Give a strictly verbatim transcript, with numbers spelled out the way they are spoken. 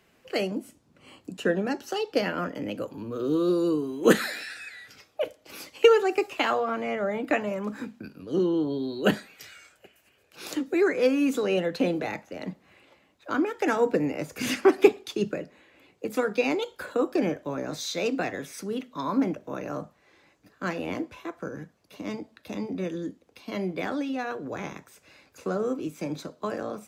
things. You turn them upside down and they go moo. It was like a cow on it or any kind of animal. Moo. We were easily entertained back then. So I'm not going to open this because I'm not going to keep it. It's organic coconut oil, shea butter, sweet almond oil, cayenne pepper, can, candel, candelia wax, clove essential oils,